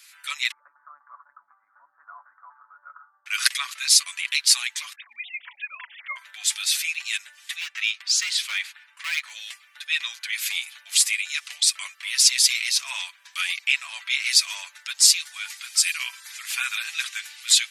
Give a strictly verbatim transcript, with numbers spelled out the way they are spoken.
kan jy die Uitsaai Klagtekommissie van Suid-Afrika verwittig. Rig klagtes aan die Uitsaai Klagtekommissie van Suid-Afrika, posbus vier een twee drie ses vyf, Craig Hall twee nul twee vier of stuur die e-pos aan b c c s a by n a b s a punt co punt z a. Vir verdere inligting besoek